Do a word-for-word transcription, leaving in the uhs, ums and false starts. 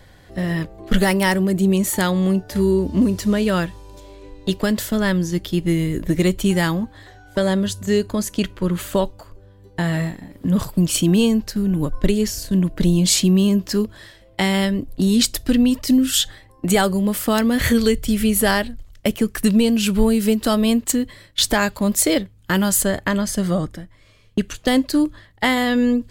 uh, por ganhar uma dimensão muito, muito maior. E quando falamos aqui de, de gratidão, falamos de conseguir pôr o foco uh, no reconhecimento, no apreço, no preenchimento, uh, e isto permite-nos, de alguma forma, relativizar aquilo que de menos bom eventualmente está a acontecer à nossa, à nossa volta. E, portanto, um,